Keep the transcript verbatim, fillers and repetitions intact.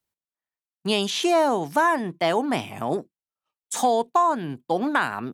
年少挽豆苗，初斷東南